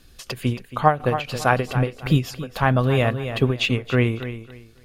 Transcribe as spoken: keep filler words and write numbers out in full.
defeat, Carthage decided to make peace with Timoleon, to which he agreed.